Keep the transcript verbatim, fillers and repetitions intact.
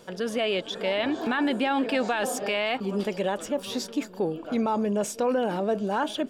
Bardzo z jajeczkiem. Mamy białą kiełbaskę. Integracja wszystkich kół. I mamy na stole nawet nasze